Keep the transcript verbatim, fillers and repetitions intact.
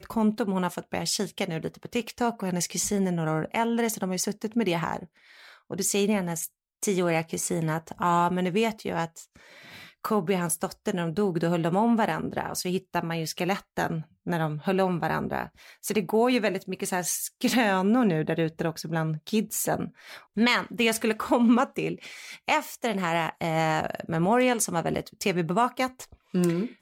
konto, men hon har fått börja kika nu lite på TikTok och hennes kusin är några år äldre så de har ju suttit med det här. Och du säger hennes tioåriga kusin att ja men du vet ju att Kobe och hans dotter när de dog då höll de om varandra och så hittar man ju skeletten när de höll om varandra. Så det går ju väldigt mycket så här skrönor nu där ute också bland kidsen. Men det jag skulle komma till efter den här eh, Memorial som var väldigt tv-bevakat mm.